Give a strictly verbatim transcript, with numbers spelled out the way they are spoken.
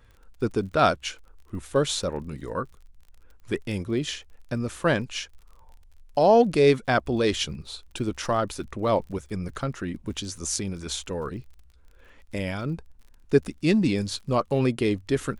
that the Dutch, who first settled New York, the English, and the French all gave appellations to the tribes that dwelt within the country which is the scene of this story, and that the Indians not only gave different